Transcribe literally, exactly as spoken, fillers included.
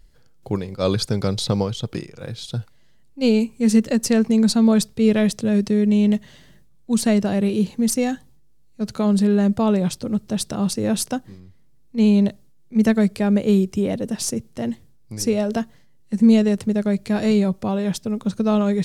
kuninkaallisten kanssa samoissa piireissä. Niin, ja sitten että sieltä niinku samoista piireistä löytyy niin useita eri ihmisiä, jotka on silleen paljastunut tästä asiasta, mm. niin mitä kaikkea me ei tiedetä sitten niin. sieltä. Että mieti, että mitä kaikkea ei ole paljastunut, koska tämä on oikeasti